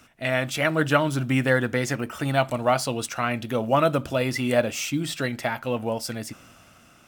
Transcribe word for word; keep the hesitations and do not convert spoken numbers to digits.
And Chandler Jones would be there to basically clean up when Russell was trying to go. One of the plays, he had a shoestring tackle of Wilson as he